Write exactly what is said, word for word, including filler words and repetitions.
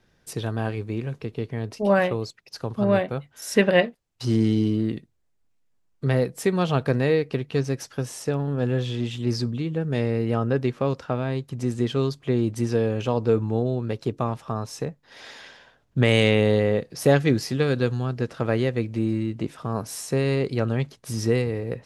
C'est jamais arrivé, là, que quelqu'un a dit quelque Ouais, chose puis que tu comprenais ouais, pas. c'est vrai. Puis, mais tu sais, moi, j'en connais quelques expressions, mais là, je, je les oublie, là, mais il y en a des fois au travail qui disent des choses, puis là, ils disent un genre de mot, mais qui est pas en français. Mais c'est arrivé aussi, là, de moi, de travailler avec des, des Français. Il y en a un qui disait, euh,